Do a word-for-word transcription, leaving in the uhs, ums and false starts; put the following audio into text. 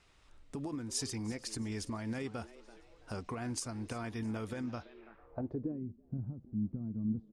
The woman sitting next to me is my neighbour. Her grandson died in November, and today her husband died on the